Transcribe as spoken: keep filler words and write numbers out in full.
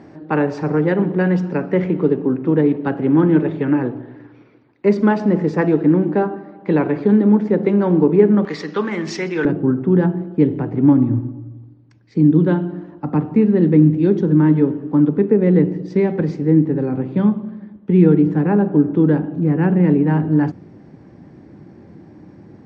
para desarrollar un plan estratégico de cultura y patrimonio regional. Es más necesario que nunca que la región de Murcia tenga un gobierno que se tome en serio la cultura y el patrimonio. Sin duda, a partir del veintiocho de mayo, cuando Pepe Vélez sea presidente de la región, priorizará la cultura y hará realidad las